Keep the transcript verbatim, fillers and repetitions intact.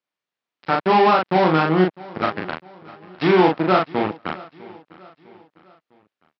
社長は長男に育てた。じゅうおくが投資した。